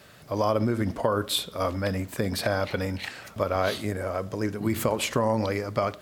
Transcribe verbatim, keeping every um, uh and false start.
A lot of moving parts, uh, many things happening, but I, you know, I believe that we felt strongly about